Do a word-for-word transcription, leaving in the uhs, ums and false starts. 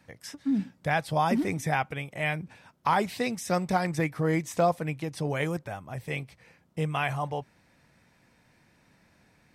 Mm. That's why mm-hmm. things happening. And I think sometimes they create stuff and it gets away with them. I think in my humble